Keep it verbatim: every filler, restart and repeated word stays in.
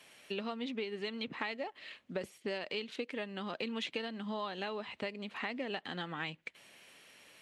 اللي هو مش بيلزمني بحاجة، بس إيه الفكرة إن هو إيه المشكلة إن هو لو احتاجني في حاجة لأ أنا معاك.